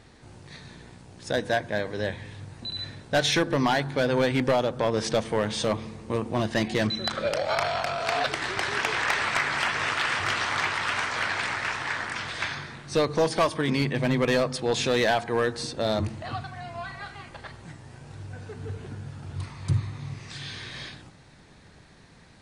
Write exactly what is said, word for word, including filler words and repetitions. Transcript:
Besides that guy over there. That's Sherpa Mike, by the way. He brought up all this stuff for us, so we want to thank him. So close call is pretty neat. If anybody else, we'll show you afterwards. Um,